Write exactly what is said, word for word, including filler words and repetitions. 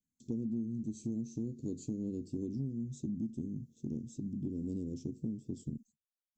C'est pas mettre de, de surenchère pour être sûr de la tirée de jeu, hein. C'est le but, hein. C'est, le, c'est le but de leur manœuvre à chaque fois, de toute façon.